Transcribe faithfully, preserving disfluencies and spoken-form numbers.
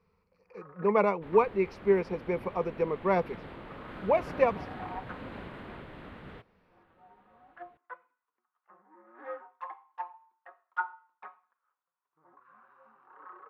no matter what the experience has been for other demographics. What steps